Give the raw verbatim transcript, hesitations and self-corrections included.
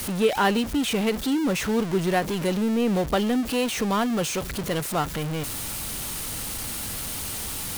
یہ آلیپی شہر کی مشہور گجراتی گلی میں موپلم کے شمال مشرق کی طرف واقع ہے۔